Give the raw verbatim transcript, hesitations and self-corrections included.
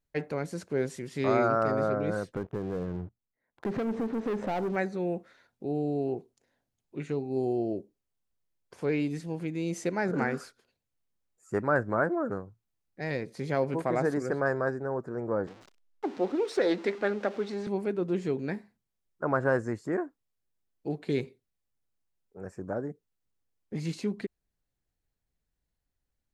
Então, essas coisas, se você entender sobre Ah, isso. tô entendendo. Porque eu não sei se você sabe, mas o, o, o jogo foi desenvolvido em C++. C++, mano? É, você já ouviu Por que falar seria sobre... C++ e não outra linguagem? Um pouco, não sei, tem que perguntar pro desenvolvedor do jogo, né? Não, mas já existia O quê? na cidade? Existiu o quê?